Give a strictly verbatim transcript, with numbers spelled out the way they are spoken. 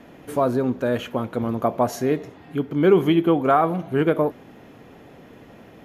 Fazer um teste com a câmera no capacete. E o primeiro vídeo que eu gravo, veja o que é